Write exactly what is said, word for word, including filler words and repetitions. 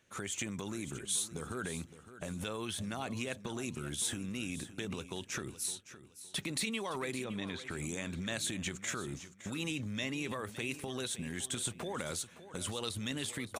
Christian believers, the hurting, and those not yet believers who need biblical truths. To continue our radio ministry and message of truth, we need many of our faithful listeners to support us, as well as ministry